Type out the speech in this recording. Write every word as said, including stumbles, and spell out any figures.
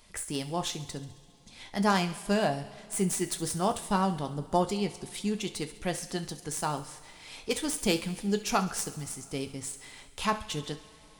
in Washington, and I infer, since it was not found on the body of the fugitive President of the South, it was taken from the trunks of Missus Davis, captured at